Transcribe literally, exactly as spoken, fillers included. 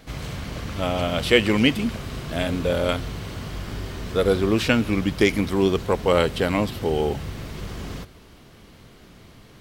uh, scheduled meeting, and uh, the resolutions will be taken through the proper channels for